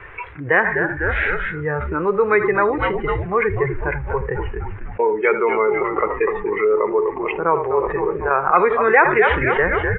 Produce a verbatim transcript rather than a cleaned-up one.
Да? Ясно. Ну, думаете, научитесь, сможете работать? Ну, я думаю, в процессе уже работать можно. Работать, да. А вы с нуля пришли, да?